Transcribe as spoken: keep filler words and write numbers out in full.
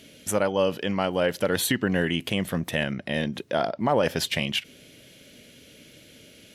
that I love in my life that are super nerdy came from Tim, and uh, my life has changed.